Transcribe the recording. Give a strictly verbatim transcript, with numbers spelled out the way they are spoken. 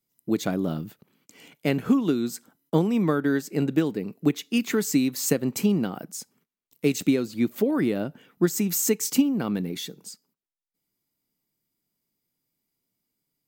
which I love, and Hulu's Only Murders in the Building, which each received seventeen nods. H B O's Euphoria received sixteen nominations.